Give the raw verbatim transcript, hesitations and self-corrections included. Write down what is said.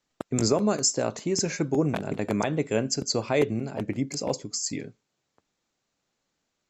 Im Sommer ist der Artesische Brunnen an der Gemeindegrenze zu Heiden ein beliebtes Ausflugsziel.